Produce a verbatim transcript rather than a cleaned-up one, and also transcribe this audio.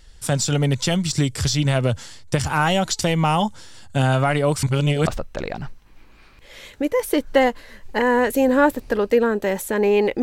Fans zullen hem in de Champions League gezien hebben tegen Ajax tweemaal, uh, waar hij ook haastattelijana. Mitäs sitten äh, siinä haastattelutilanteessa, niin